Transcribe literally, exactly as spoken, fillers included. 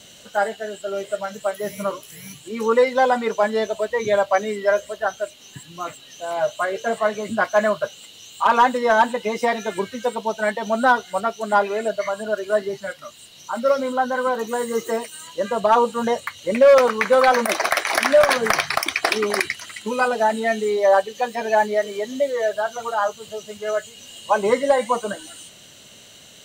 కార్యకర్తలు ఇంతమంది పనిచేస్తున్నారు. ఈ విలేజ్లలో మీరు పని చేయకపోతే ఇలా పని జరగకపోతే అంత ఇతర పని చేసి అక్కడనే ఉంటుంది. అలాంటిది దాంట్లో కేసీఆర్ ఇంకా గుర్తించకపోతున్నారంటే మొన్న మొన్నకు నాలుగు వేలు ఎంతమందిని రెగ్యులైజ్ చేసినట్టున్నారు. అందులో మిమ్మల్ని అందరూ కూడా రెగ్యులైజ్ చేస్తే ఎంతో బాగుంటుండే. ఎన్నో ఉద్యోగాలు ఉన్నాయి, ఎన్నో ఈ స్కూళ్ళలో కానివ్వండి, అగ్రికల్చర్ కానివ్వండి, ఎన్ని దాంట్లో కూడా అవుట్ సోర్సింగ్ చేయబట్టి వాళ్ళు ఏజ్లో అయిపోతున్నాయి.